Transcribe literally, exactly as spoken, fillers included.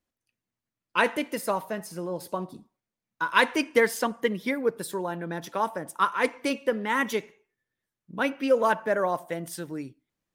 I think this offense is a little spunky. I think there's something here with this Orlando Magic offense. I, I think the Magic might be a lot better offensively